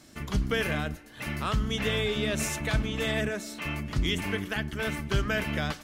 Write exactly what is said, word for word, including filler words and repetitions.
Cooperat amb idees camineres i espectacles de mercat.